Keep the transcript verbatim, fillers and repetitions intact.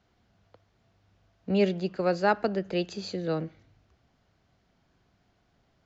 мир дикого запада третий сезон